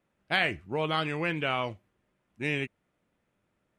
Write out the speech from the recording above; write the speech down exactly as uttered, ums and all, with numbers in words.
Hey, roll down your window. You need to